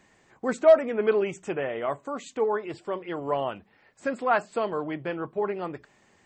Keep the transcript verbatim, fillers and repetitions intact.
We're starting in the Middle East today. Our first story is from Iran. Since last summer, we've been reporting on the